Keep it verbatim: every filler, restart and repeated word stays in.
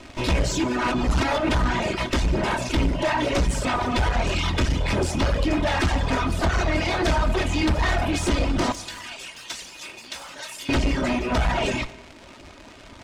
Guess you run with your mind, and I think that it's alright. Cause looking back, I'm falling in love with you every single time. Feeling right.